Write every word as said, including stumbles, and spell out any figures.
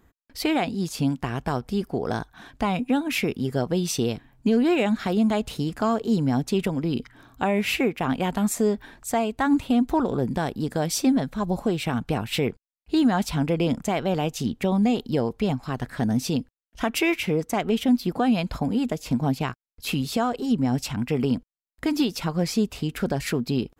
虽然疫情达到低谷了，但仍是一个威胁。纽约人还应该提高疫苗接种率，而市长亚当斯在当天布鲁伦的一个新闻发布会上表示，疫苗强制令在未来几周内有变化的可能性。他支持在卫生局官员同意的情况下取消疫苗强制令。根据乔克西提出的数据，